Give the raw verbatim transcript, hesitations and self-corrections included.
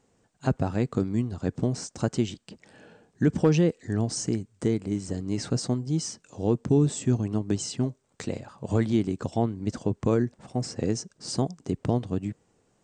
apparaît comme une réponse stratégique. Le projet, lancé dès les années soixante-dix, repose sur une ambition claire, relier les grandes métropoles françaises sans dépendre du